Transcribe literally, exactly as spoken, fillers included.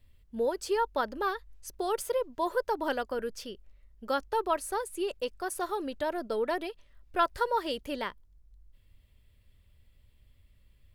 ମୋ ଝିଅ ପଦ୍ମା ସ୍ପୋର୍ଟ୍ସରେ ବହୁତ ଭଲ କରୁଛି । ଗତ ବର୍ଷ ସିଏ ଏକଶହ ମିଟର ଦୌଡ଼ରେ ପ୍ରଥମ ହେଇଥିଲା ।